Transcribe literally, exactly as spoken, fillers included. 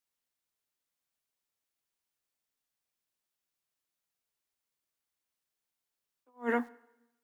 Doğru.